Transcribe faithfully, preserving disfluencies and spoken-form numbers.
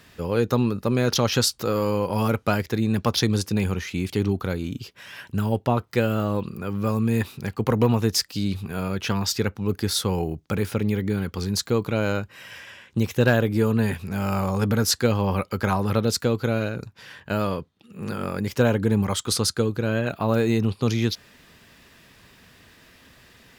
Jo, je tam, tam je třeba šest uh, O R P, který nepatří mezi ty nejhorší v těch dvou krajích. Naopak uh, velmi jako problematický uh, části republiky jsou periferní regiony Plzeňského kraje, některé regiony uh, Libereckého, Královéhradeckého kraje, uh, uh, některé regiony Moravskoslezského kraje, ale je nutno říct, že